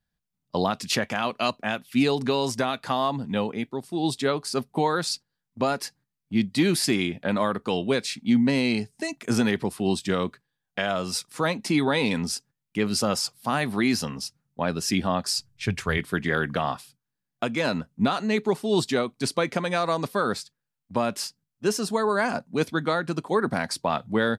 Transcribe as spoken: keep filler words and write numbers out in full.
A lot to check out up at field gulls dot com. No April Fool's jokes, of course, but you do see an article which you may think is an April Fool's joke, as Frank T. Raines gives us five reasons why the Seahawks should trade for Jared Goff. Again, not an April Fool's joke, despite coming out on the first, but this is where we're at with regard to the quarterback spot, where